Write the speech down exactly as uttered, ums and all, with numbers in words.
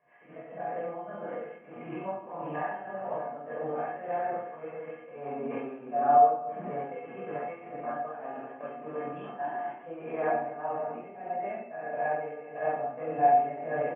Estaremos seguimos combinando, entonces o parte de algo fue eh, el grado de películas en cuanto al recorrido del mismo, que ha mencionado específicamente para hablar de, de la, de la evidencia de